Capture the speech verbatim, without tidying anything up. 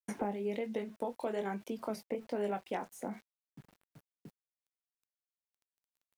apparire ben poco dell'antico aspetto della piazza.